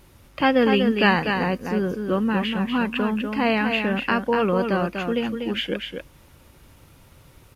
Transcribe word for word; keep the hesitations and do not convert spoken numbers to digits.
它的灵感来自罗马神话中太阳神阿波罗的初恋故事。